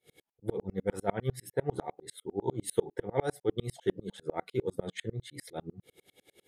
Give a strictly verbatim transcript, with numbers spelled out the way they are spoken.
V univerzálním systému zápisu jsou trvalé spodní střední řezáky označeny číslem.